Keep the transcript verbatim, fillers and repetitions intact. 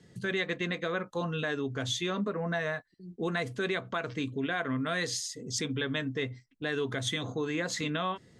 historia que tiene que ver con la educación, pero una, una historia particular, no es simplemente la educación judía, sino